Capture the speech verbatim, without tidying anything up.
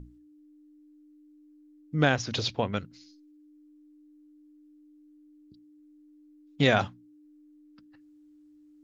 Massive disappointment. Yeah.